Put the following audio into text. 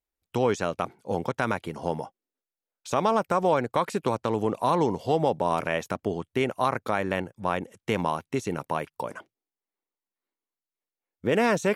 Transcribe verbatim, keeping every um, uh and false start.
Toisaalta, onko tämäkin homo? Samalla tavoin kaksituhattaluvun alun homobaareista puhuttiin arkaillen vain temaattisina paikkoina. Venäjän